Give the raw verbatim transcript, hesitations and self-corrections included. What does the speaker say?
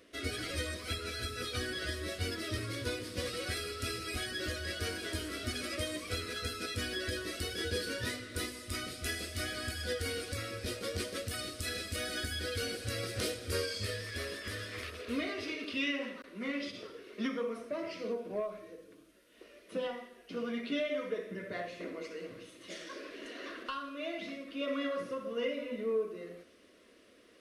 Ми, жінки, ми ж любимо з першого погляду. Це чоловіки люблять при першій можливості. А ми, жінки, ми особливі люди.